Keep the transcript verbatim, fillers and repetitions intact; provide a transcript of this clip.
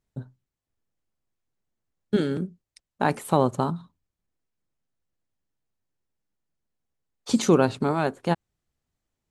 Hı. Belki salata. Hiç uğraşmıyorum, evet.